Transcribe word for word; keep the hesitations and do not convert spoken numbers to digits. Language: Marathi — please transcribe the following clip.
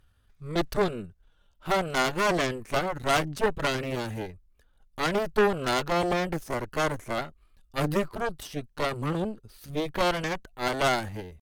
मिथुन हा नागालँडचा राज्य प्राणी आहे आणि तो नागालँड सरकारचा अधिकृत शिक्का म्हणून स्वीकारण्यात आला आहे.